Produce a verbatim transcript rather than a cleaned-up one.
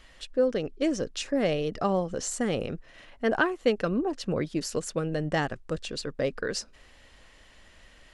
Building is a trade all the same, and I think a much more useless one than that of butchers or bakers.